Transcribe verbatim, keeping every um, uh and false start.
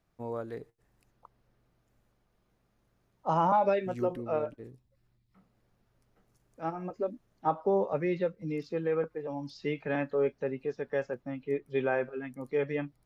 वो वाले हाँ हाँ भाई, मतलब यूट्यूब अ, वाले। अ, मतलब आपको अभी जब इनिशियल लेवल पे जब हम सीख रहे हैं तो एक तरीके से कह सकते हैं कि रिलायबल है, क्योंकि अभी हम